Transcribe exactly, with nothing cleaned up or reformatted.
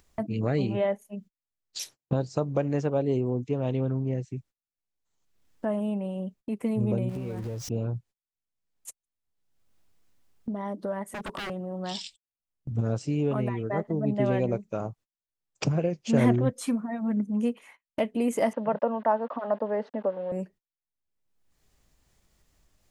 नहीं भाई, होंगी ऐसी। पर सब बनने से पहले यही बोलती है मैं नहीं बनूंगी ऐसी। कहीं नहीं, इतनी भी नहीं बनती हूँ है एक मैं। जैसी है। मैं तो ऐसे तो कहीं नहीं हूँ मैं। ऐसी ही और ना बनेगी ही बेटा, वैसे तू भी, बनने तुझे क्या वाली हूँ। लगता है? अरे मैं तो चल। अच्छी माँ बनूंगी। एटलीस्ट ऐसे बर्तन उठा के खाना तो वेस्ट नहीं करूंगी।